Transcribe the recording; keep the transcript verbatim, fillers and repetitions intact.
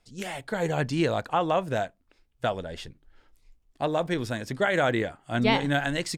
yeah, great idea. Like I love that validation. I love people saying it's a great idea, and yeah. you know, and execution